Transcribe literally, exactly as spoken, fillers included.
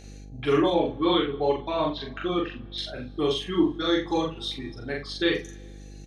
The Lord worried about barns and curtains and pursued very cautiously the next day.